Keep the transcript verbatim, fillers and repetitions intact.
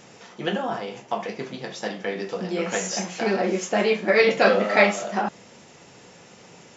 even though I objectively have studied very little endocrine stuff. Yes, I feel like you studied very little endocrine stuff.